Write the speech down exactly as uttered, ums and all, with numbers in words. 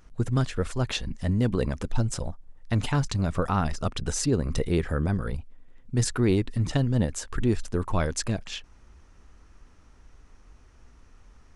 with much reflection and nibbling of the pencil, and casting of her eyes up to the ceiling to aid her memory, Miss Greeb in ten minutes produced the required sketch.